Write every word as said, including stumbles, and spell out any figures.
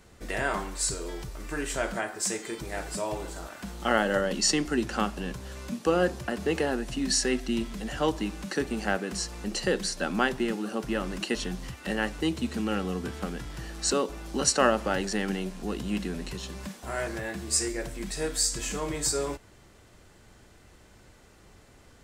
down, so I'm pretty sure I practice safe cooking habits all the time. Alright, alright, you seem pretty confident, but I think I have a few safety and healthy cooking habits and tips that might be able to help you out in the kitchen, and I think you can learn a little bit from it. So let's start off by examining what you do in the kitchen. Alright man, you say you got a few tips to show me, so